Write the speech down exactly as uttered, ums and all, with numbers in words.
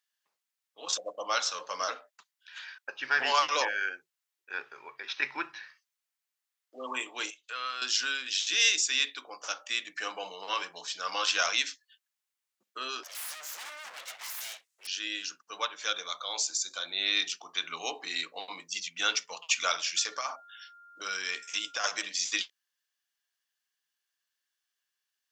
Oh, ça va pas mal, ça va pas mal. Bah, tu m'avais Bon dit alors que heu, ouais, je t'écoute. oui, oui, oui, heu, je j'ai essayé de te contacter depuis un bon moment, mais bon, finalement, j'y arrive. Heu, j'ai je prévois de faire des vacances cette année du côté de l'Europe et on me dit du bien du Portugal. Je sais pas, heu, et il t'est arrivé de visiter